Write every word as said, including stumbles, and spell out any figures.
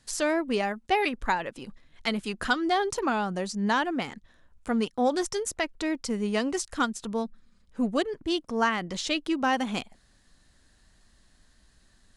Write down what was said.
Sir, we are very proud of you, and if you come down tomorrow, there's not a man, from the oldest inspector to the youngest constable, who wouldn't be glad to shake you by the hand."